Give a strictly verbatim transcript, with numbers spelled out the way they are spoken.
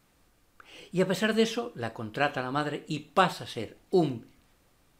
Y a pesar de eso, la contrata la madre y pasa a ser un